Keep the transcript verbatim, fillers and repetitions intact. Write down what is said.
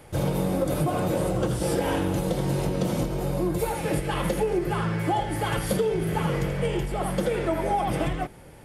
Weapons not food, not homes, not shoes, not needs, just feed the war.